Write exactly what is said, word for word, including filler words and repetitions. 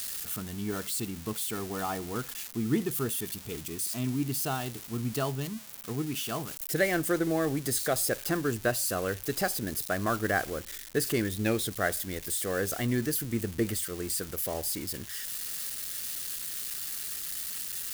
from the New York City bookstore where I work. We read the first fifty pages, and we decide, would we delve in, or would we shelve it? Today on Furthermore, we discuss September's bestseller, The Testaments by Margaret Atwood. This came as no surprise to me at the store, as I knew this would be the biggest release of the fall season.